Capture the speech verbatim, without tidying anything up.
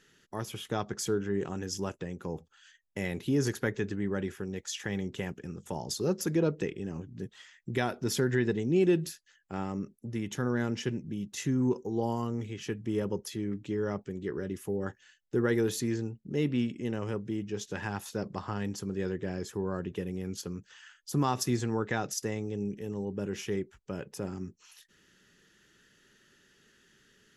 arthroscopic surgery on his left ankle, and he is expected to be ready for Knicks training camp in the fall. So that's a good update. You know, got the surgery that he needed. Um, the turnaround shouldn't be too long. He should be able to gear up and get ready for the regular season. Maybe, you know, he'll be just a half step behind some of the other guys who are already getting in some, some off-season workouts, staying in, in a little better shape. But um,